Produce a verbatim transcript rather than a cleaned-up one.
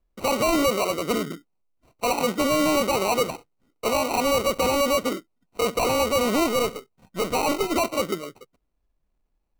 control চালাতে শুরুছি তাহলে ultimately এটা হবে না এবং আমি একটা চালানো বলছি সেই চালানোটা রিভিউ করেছে যে গার্জেন ছাত্র কি বলছে